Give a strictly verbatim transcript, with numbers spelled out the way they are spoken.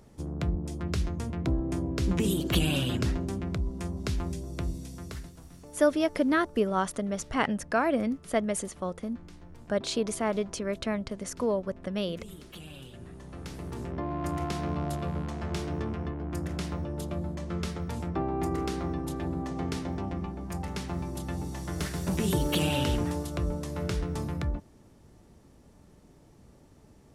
The game. Sylvia could not be lost in Miss Patten's garden, said Missus Fulton, but she decided to return to the school with the maid. The game. The game.